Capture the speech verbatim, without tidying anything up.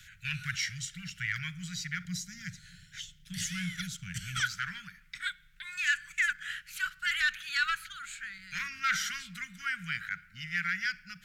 Он почувствовал, что я могу за себя постоять. Что с вами происходит? Вы нездоровы? Нет, нет, все в порядке, я вас слушаю. Он нашел другой выход. Невероятно